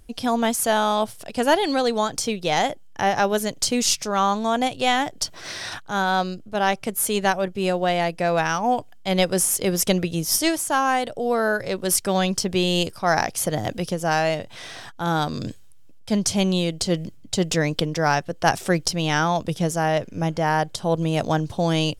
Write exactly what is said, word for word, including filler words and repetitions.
kill myself, because I didn't really want to yet. I, I wasn't too strong on it yet, um, but I could see that would be a way I go out, and it was it was going to be suicide, or it was going to be a car accident, because I um, continued to to drink and drive. But that freaked me out, because I my dad told me at one point